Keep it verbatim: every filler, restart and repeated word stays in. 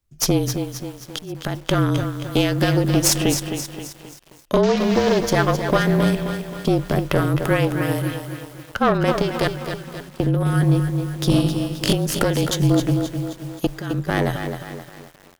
Kipaton Yagago District. Owinjore chako kwane Kipaton Primary. Kaometiga Iluani Ki King's College Budu I Kampala.